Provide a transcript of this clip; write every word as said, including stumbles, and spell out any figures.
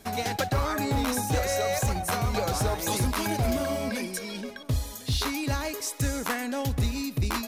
But don't lose yourself, cause I'm good at the moment. She likes to rent old D V